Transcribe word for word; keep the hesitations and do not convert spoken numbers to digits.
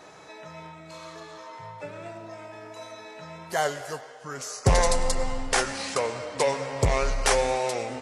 Girl, you press on,